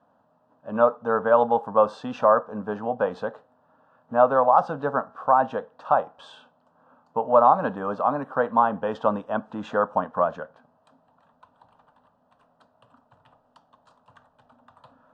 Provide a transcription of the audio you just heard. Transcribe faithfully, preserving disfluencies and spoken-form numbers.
And note they're available for both C Sharp and Visual Basic. Now there are lots of different project types, but what I'm going to do is I'm going to create mine based on the empty SharePoint project.